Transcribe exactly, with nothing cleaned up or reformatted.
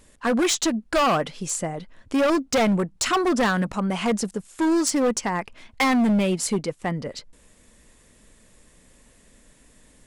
"I wish to God," he said, "the old den would tumble down upon the heads of the fools who attack and the knaves who defend it."